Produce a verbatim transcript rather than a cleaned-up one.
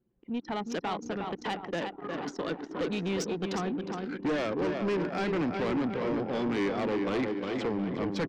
Can you tell us about some of the tech that, that sort of that you use all the time? Yeah, well, I mean, I'm in employment all, all my adult life, so I'm, I'm